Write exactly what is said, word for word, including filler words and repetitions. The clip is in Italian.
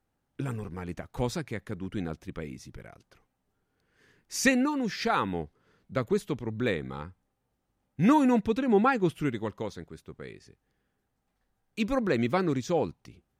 la normalità, cosa che è accaduto in altri paesi peraltro. Se non usciamo da questo problema, noi non potremo mai costruire qualcosa in questo paese. I problemi vanno risolti.